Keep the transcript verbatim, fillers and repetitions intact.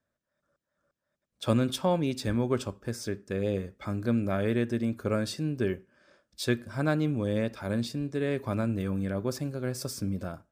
저는 처음 이 제목을 접했을 때 방금 나열해드린 그런 신들, 즉 하나님 외에 다른 신들에 관한 내용이라고 생각을 했었습니다.